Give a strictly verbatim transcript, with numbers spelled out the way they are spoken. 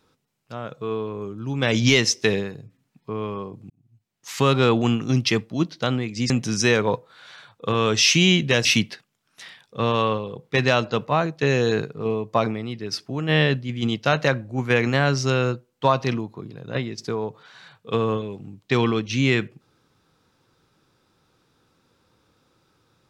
Da? Lumea este fără un început, da? Nu există zero și de așit. Pe de altă parte, Parmenide spune, divinitatea guvernează toate lucrurile. Da? Este o teologie